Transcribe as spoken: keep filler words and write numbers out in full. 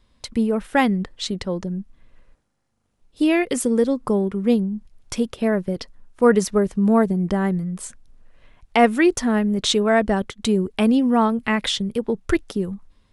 "To be your friend," she told him. "Here is a little gold ring. Take care of it, for it is worth more than diamonds. Every time that you are about to do any wrong action, it will prick you.